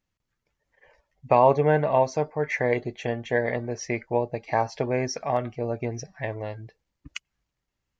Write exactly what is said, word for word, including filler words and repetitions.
Baldwin also portrayed Ginger in the sequel "The Castaways on Gilligan's Island".